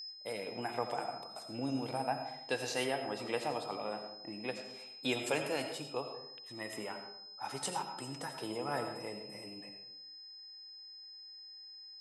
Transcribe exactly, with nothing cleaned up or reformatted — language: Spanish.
eh, una ropa pues, muy, muy rara. Entonces ella, como es inglesa, pues hablaba en inglés. Y enfrente del chico me decía, ¿has visto las pintas que lleva el... el, el